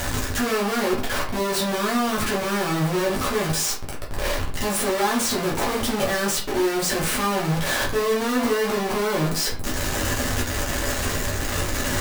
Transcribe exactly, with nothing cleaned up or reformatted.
To our right was mile after mile of red cliffs. As the last of the quaking asp leaves have fallen, there were no golden groves.